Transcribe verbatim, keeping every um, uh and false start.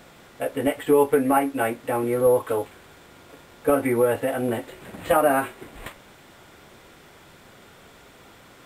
at the next open mic night down your local. Gotta be worth it, hasn't it? Ta-da!